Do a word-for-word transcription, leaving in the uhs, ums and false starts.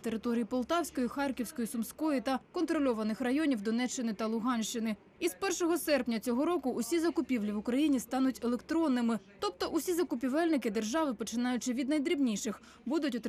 території Полтавської, Харківської, Сумської та контрольованих районів Донеччини та Луганщини. Із першого серпня цього року усі закупівлі в Україні стануть електронними. Тобто усі закупівельники держави, починаючи від найдрібніших, будуть отримати